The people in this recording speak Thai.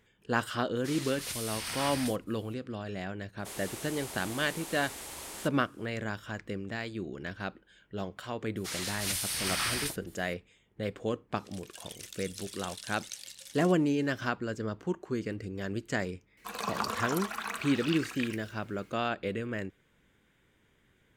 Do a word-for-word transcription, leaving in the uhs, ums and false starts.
ราคา Early Bird ของเราก็หมดลงเรียบร้อยแล้วนะครับแต่ทุกท่านยังสามารถที่จะสมัครในราคาเต็มได้อยู่นะครับลองเข้าไปดูกันได้นะครับสำหรับท่านที่สนใจในโพสต์ปักหมุดของ Facebook เราครับและวันนี้นะครับเราจะมาพูดคุยกันถึงงานวิจัยของทั้ง พี ดับเบิลยู ซี นะครับแล้วก็ Edelman